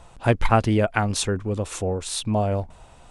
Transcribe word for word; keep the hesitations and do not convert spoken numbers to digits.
Hypatia answered with a forced smile.